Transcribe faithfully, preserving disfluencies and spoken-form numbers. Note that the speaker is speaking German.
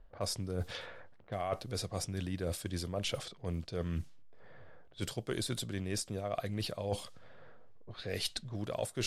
passende Guard, besser passende Leader für diese Mannschaft. Und ähm, diese Truppe ist jetzt über die nächsten Jahre eigentlich auch recht gut aufgestellt.